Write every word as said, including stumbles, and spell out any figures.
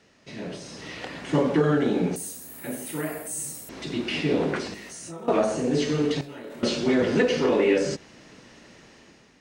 From burnings and threats to be killed. Some of us in this room tonight must wear literally a